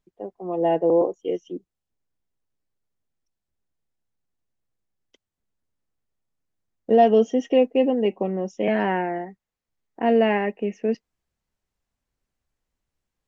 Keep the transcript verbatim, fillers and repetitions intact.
Está como la dos y así. La dos es creo que donde conoce a, a la que es su